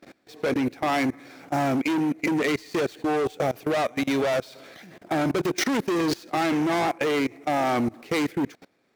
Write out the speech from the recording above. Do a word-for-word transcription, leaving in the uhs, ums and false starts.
spending time um, in, in the A C C S schools uh, throughout the U S Um, but the truth is, I'm not a um, K through twelve